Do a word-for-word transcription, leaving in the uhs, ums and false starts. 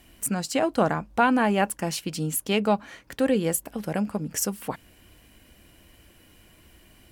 obecności autora, pana Jacka Świdzińskiego, który jest autorem komiksów właśnie.